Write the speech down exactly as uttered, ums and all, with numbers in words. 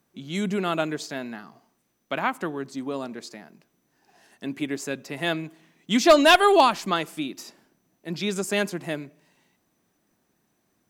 You do not understand now, but afterwards you will understand." And Peter said to him, "You shall never wash my feet." And Jesus answered him,